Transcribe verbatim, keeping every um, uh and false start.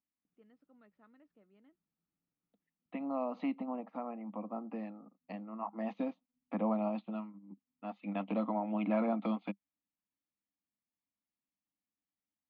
¿Tienes como exámenes que vienen? Tengo, sí, tengo un examen importante en, en unos meses, pero bueno, es una, una asignatura como muy larga, entonces